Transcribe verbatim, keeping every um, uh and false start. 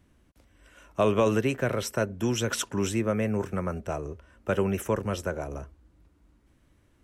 El baldric ha restat d'ús exclusivament ornamental, per a uniformes de gala.